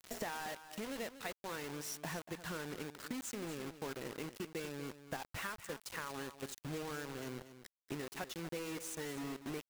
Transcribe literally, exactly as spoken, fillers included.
that candidate pipelines have become increasingly important in keeping that passive talent just warm and, you know, touching base and making